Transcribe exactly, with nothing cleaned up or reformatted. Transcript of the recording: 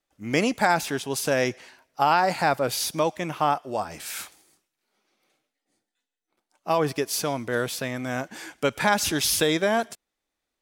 Many pastors will say, I have a smoking hot wife. I always get so embarrassed saying that, but pastors say that.